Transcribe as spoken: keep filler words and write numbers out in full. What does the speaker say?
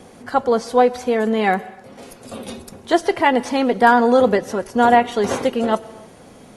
A couple of swipes here and there, just to kind of tame it down a little bit so it's not actually sticking up